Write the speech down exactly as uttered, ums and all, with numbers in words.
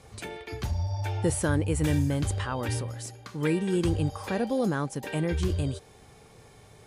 The sun is an immense power source, radiating incredible amounts of energy and heat.